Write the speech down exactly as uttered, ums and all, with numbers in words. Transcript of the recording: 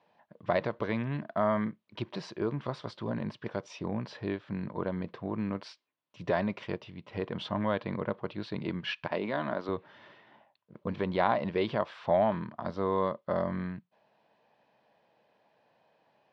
weiterbringen. Ähm, gibt es irgendwas, was du an Inspirationshilfen oder Methoden nutzt, die deine Kreativität im Songwriting oder Producing eben steigern? Also, und wenn ja, in welcher Form? Also, ähm,